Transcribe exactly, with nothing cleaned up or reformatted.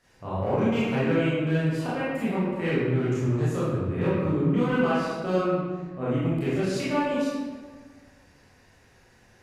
어, 얼음이 달려있는 샤베트 형태의 음료를 주로 했었는데요. 그 음료를 마시던 어, 이분께서 시간이